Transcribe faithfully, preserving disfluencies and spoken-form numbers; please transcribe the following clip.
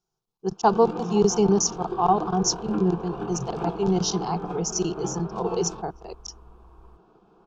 The trouble with using this for all on-screen movement is that recognition accuracy isn't always perfect.